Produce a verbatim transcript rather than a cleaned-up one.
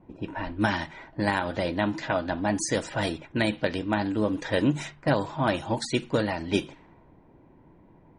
ที่ผ่านมาลาวได้นําเข้าน้ำมันเชื้อไฟในปริมาณรวมถึงเก้าร้อยหกสิบกว่าล้านลิตร